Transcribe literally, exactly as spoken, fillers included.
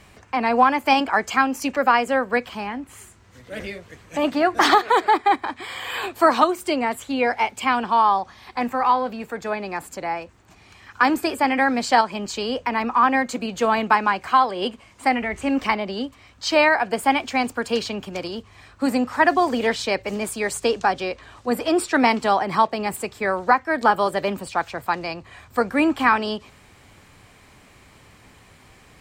And I want to thank our town supervisor, Rick Hance. Right here. Thank you. for hosting us here at Town Hall and for all of you for joining us today. I'm State Senator Michelle Hinchey, and I'm honored to be joined by my colleague, Senator Tim Kennedy, Chair of the Senate Transportation Committee, whose incredible leadership in this year's state budget was instrumental in helping us secure record levels of infrastructure funding for Greene County